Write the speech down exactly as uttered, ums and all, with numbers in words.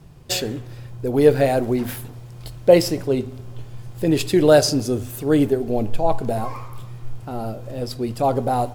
that we have had. We've basically finished two lessons of three that we're going to talk about uh, as we talk about